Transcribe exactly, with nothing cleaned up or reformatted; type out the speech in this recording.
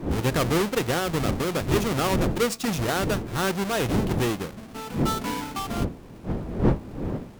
onde acabou empregado na banda regional da prestigiada Rádio Mairinque Veiga.